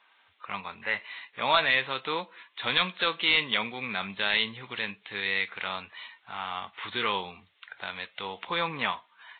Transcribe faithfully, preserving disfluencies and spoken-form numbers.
그런 건데, 영화 내에서도 전형적인 영국 남자인 휴그랜트의 그런 어, 부드러움, 그 다음에 또 포용력,